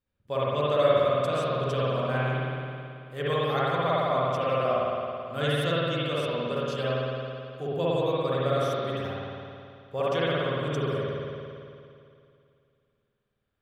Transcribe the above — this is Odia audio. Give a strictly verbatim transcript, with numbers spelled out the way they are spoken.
ପର୍ବତର ଘଞ୍ଚ ସବୁଜ ବନାନୀ ଏବଂ ଆଖପାଖ ଅଞ୍ଚଳର ନୈସର୍ଗିକ ସୌନ୍ଦର୍ଯ୍ୟ ଉପଭୋଗ କରିବାର ସୁବିଧା ପର୍ଯ୍ୟଟକଙ୍କୁ ଯୋଗାଇବ।